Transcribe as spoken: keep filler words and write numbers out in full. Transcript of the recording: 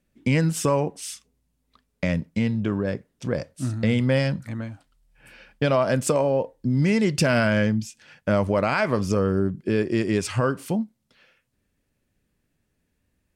insults and indirect threats. Mm-hmm. Amen? Amen. You know, and so many times uh, what I've observed is, is hurtful.